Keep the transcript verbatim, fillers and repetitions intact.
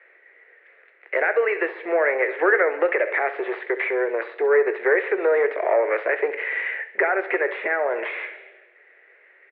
And I believe this morning is we're going to look at a passage of Scripture and a story that's very familiar to all of us. I think God is going to challenge